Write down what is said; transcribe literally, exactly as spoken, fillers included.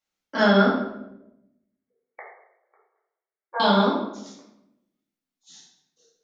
un, un.